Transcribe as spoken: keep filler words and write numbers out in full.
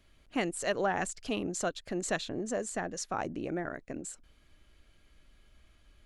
Hence, at last came such concessions as satisfied the Americans.